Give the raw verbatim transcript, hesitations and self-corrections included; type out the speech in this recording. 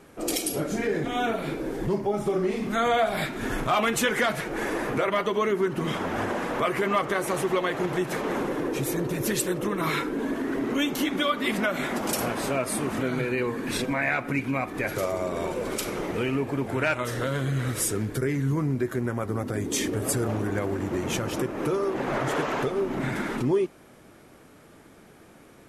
Dar ce? Nu poți dormi? Am încercat, dar m-a doborât vântul. Parcă noaptea asta suflă mai cumplit și se întețește într-una. Îi chip de odihnă. Așa suflă mereu și mai aplic noaptea. Nu-i lucru curat. Sunt trei luni de când ne-am adunat aici, pe țărmurile Aulidei, și așteptăm, așteptăm. Nu-i...